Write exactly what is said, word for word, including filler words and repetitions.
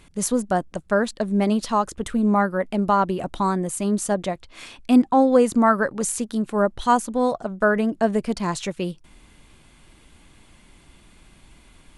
This was but the first of many talks between Margaret and Bobby upon the same subject, and always Margaret was seeking for a possible averting of the catastrophe.